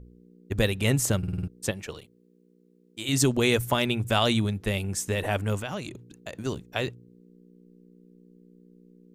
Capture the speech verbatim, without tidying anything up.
to bet against something, essentially, is a way of finding value in things that have no value. I, I